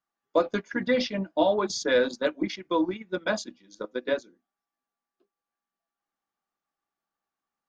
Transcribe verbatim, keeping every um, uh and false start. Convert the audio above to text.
But the tradition always says that we should believe the messages of the desert.